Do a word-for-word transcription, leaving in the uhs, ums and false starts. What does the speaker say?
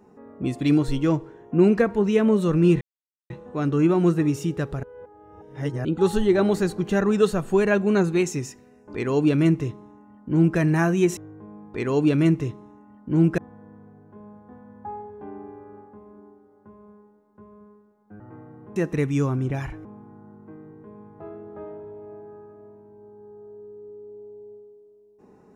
Mis primos y yo nunca podíamos dormir cuando íbamos de visita para ella. Incluso llegamos a escuchar ruidos afuera algunas veces, pero obviamente nunca nadie, pero obviamente nunca. Se atrevió a mirar.